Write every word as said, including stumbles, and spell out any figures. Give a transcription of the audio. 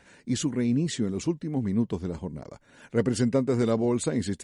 y su reinicio en los últimos minutos de la jornada. Representantes de la bolsa insistieron